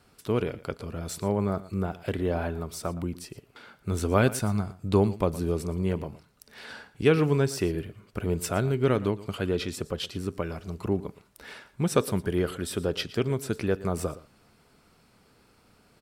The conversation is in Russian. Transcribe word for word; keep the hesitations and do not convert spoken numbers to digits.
История, которая основана на реальном событии. Называется она «Дом под звездным небом». Я живу на севере, провинциальный городок, находящийся почти за полярным кругом. Мы с отцом переехали сюда четырнадцать лет назад.